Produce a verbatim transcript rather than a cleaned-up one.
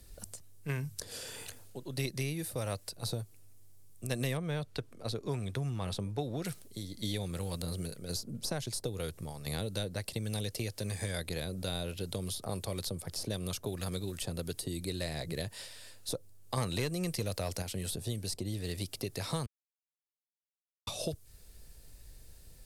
Mm. Och, och det, det är ju för att alltså, när, när jag möter alltså, ungdomar som bor i, i områden med, med särskilt stora utmaningar, där, där kriminaliteten är högre, där de, antalet som faktiskt lämnar skolan med godkända betyg är lägre, så anledningen till att allt det här som Josefin beskriver är viktigt, det handlar om hopp